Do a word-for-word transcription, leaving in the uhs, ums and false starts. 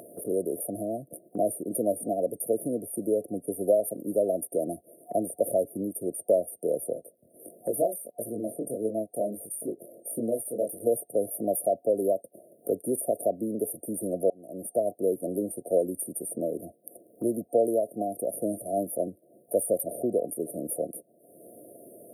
Dat hoorde ik van haar. Maar als je internationale betrekkingen bestudeert, moet je ze wel van ieder land kennen. Anders begrijp je niet hoe het spel gespeeld wordt. Er was, als ik me goed herinner, tijdens het semester dat ik lesprees van mevrouw Polyak, dat Yitzhak Rabin de verkiezingen won en in staat bleek een linkse coalitie te smeden. Lili Polyak maakte er geen geheim van dat zij het een goede ontwikkeling vond.